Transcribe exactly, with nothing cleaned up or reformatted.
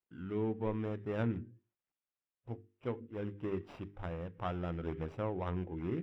르범에 대한 북쪽 열 개의 지파의 반란으로 인해서 왕국이